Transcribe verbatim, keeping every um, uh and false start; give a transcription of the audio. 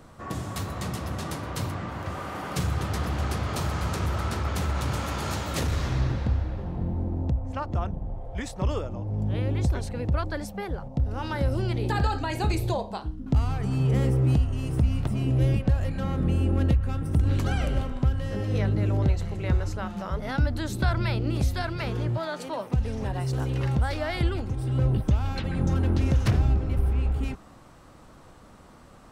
Zlatan, lyssnar du eller? Jag lyssnar. Ska vi prata eller spela? Mamma, jag är hungrig. Ta åt mig så vi stoppar. En hel del ordningsproblem med Zlatan. Ja, men du stör mig. Ni stör mig. Ni båda två. Lugna dig, Zlatan. Va, jag är lugn.